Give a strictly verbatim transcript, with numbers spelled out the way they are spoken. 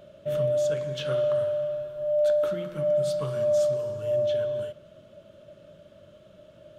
from the second chakra to creep up the spine slowly and gently.